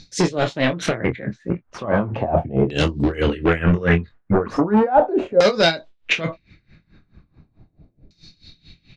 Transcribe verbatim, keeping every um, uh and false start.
Say his last name. I'm sorry, Jesse. Sorry, I'm caffeinated. I'm really rambling. Were you at the show that Chuck...